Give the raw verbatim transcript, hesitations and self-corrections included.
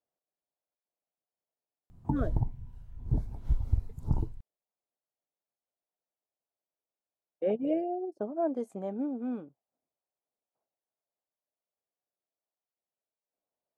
はい。ええ、そうなんですね。うんうん。